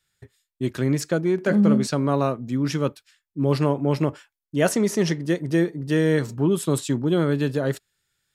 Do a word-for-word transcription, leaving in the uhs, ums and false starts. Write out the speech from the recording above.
je klinická dieta, mm-hmm. ktorá by sa mala využívať možno, možno ja si myslím, že kde, kde, kde v budúcnosti budeme vedieť aj v